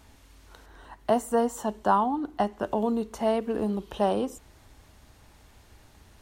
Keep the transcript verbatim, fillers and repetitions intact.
As they sat down at the only table in the place,